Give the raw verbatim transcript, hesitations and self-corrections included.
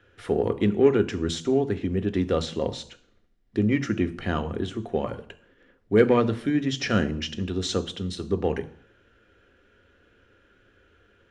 For, in order to restore the humidity thus lost, the nutritive power is required, whereby the food is changed into the substance of the body.